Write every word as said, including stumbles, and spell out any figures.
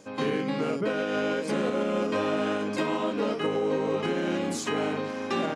In the better land on the golden strand.